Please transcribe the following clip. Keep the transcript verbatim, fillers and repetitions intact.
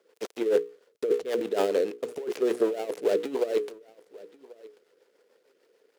here, so it can be done. And unfortunately for Ralph, who I do like, Ralph, who I do like,